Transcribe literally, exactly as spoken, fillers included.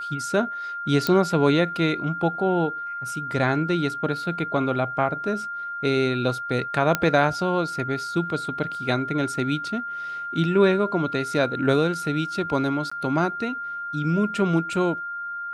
rojiza y es una cebolla que un poco así grande y es por eso que cuando la partes, eh, los pe- cada pedazo se ve súper, súper gigante en el ceviche. Y luego, como te decía, de- luego del ceviche ponemos tomate y mucho, mucho